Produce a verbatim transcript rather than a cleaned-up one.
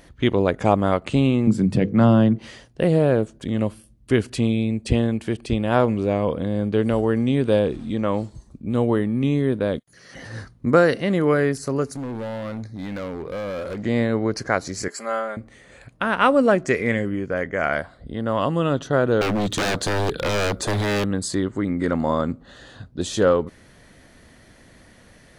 People like Cottonmouth Kings and Tech Nine, they have, you know, fifteen, ten, fifteen albums out, and they're nowhere near that, you know, nowhere near that. But anyway, so let's move on. You know, uh, again, with Tekashi six nine, I, I would like to interview that guy. You know, I'm going to try to reach out to, uh, to him and see if we can get him on the show.